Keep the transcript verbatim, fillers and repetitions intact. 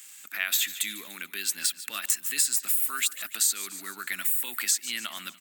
the past who do own a business, but this is the first episode where we're going to focus in on the